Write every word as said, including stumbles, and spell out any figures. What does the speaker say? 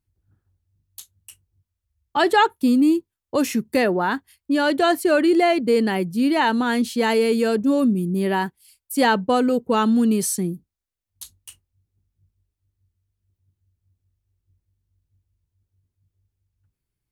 Ọjọ́ kìíní, oṣù kẹwàá ni ọjọ́ tí orílẹ̀-èdè Nàìjíríà máa ń ṣe ayẹyẹ ọdún òmìnira tí a bọ́ lóko amúnisìn.